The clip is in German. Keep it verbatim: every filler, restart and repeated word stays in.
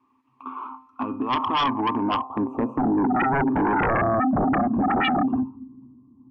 Alberta wurde nach Prinzessin Louise Theodora Ernannt.